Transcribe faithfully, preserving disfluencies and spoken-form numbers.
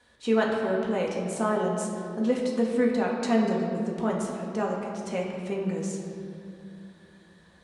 She went for a plate in silence and lifted the fruit out tenderly with the points of her delicate taper fingers.